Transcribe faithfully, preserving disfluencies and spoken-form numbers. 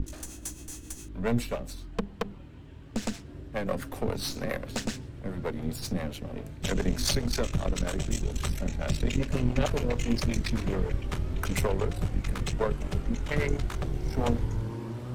rim shots, and of course snares. Everybody needs snares, money. Everything syncs up automatically, which is fantastic. You can network these into your controllers. You can work with the D K, short,